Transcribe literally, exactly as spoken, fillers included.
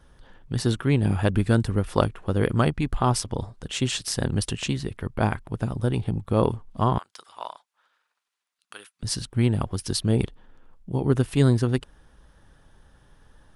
Missus Greenow had begun to reflect whether it might be possible that she should send Mister Cheesacre back without letting him go on to the Hall. But if Missus Greenow was dismayed, what were the feelings of the